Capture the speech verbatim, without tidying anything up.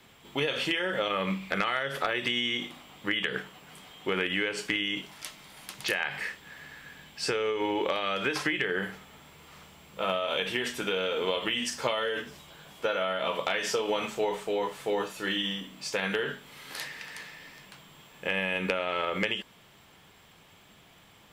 We have here um, an R F I D reader with a U S B jack. So uh, this reader uh, adheres to the well, reads cards that are of I S O one four four four three standard, and uh, many